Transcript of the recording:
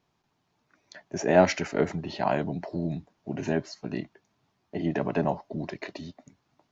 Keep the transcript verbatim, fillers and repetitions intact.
Das erste veröffentlichte Album "Broom" wurde selbst verlegt, erhielt aber dennoch gute Kritiken.